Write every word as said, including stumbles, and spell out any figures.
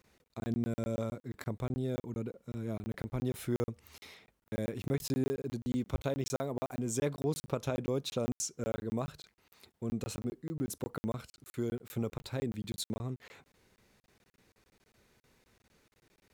eine Kampagne oder äh, ja, eine Kampagne für, äh, ich möchte die Partei nicht sagen, aber eine sehr große Partei Deutschlands äh, gemacht. Und das hat mir übelst Bock gemacht, für, für eine Partei ein Video zu machen.